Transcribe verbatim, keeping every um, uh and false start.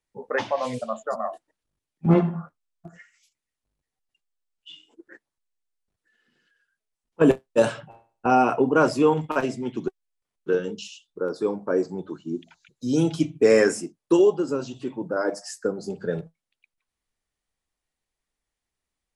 para a economia nacional. Olha, a, o Brasil é um país muito grande, o Brasil é um país muito rico, e em que pese todas as dificuldades que estamos enfrentando,